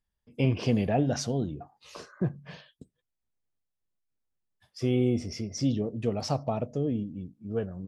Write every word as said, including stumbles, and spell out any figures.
En general las odio. Sí, sí, sí, sí, yo, yo las aparto y, y- y bueno,